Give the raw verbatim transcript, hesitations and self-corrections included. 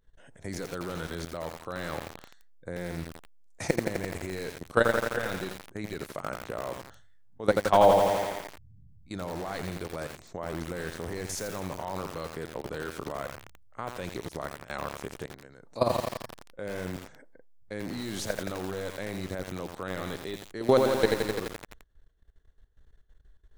and he's out there running his dog Crown, and hey man, it hit. Crown, Crown did he did a fine job. Well, they called, you know, a lightning delay while he was there, so he had sat on the honor bucket over there for like I think it was like an hour and fifteen minutes, oh. and and you just had to know Rhett, and you'd have to know Crown. It it, it wasn't a big deal.